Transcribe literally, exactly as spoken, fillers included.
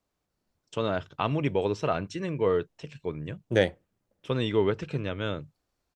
저는 아무리 먹어도 살 안 찌는 걸 택했거든요. 네. 저는 이걸 왜 택했냐면